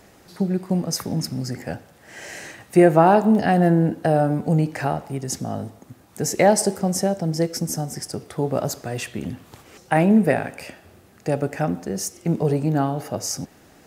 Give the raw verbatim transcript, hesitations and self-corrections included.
Das Publikum als für uns Musiker. Wir wagen einen ähm, Unikat jedes Mal. Das erste Konzert am sechsundzwanzigsten Oktober als Beispiel. Ein Werk, der bekannt ist, im Originalfassung.